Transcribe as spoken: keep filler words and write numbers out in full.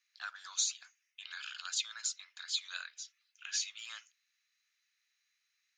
a Beocia en las relaciones entre ciudades, recibían